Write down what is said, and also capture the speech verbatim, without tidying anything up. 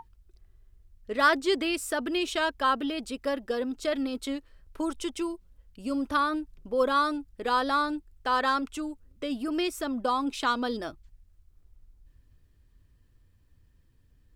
राज्य दे सभनें शा काबले जिकर गर्म झरनें च फुरचचू, युमथांग, बोरांग, रालांग, ताराम चू ते युमे समडौंग शामल न।